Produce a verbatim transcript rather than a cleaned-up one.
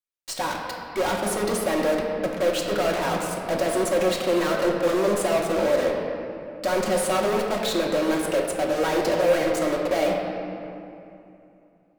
Stopped. The officer descended, approached the guardhouse. A dozen soldiers came out and formed themselves in order. Dantes saw the reflection of their muskets by the light of the lamps on the quay.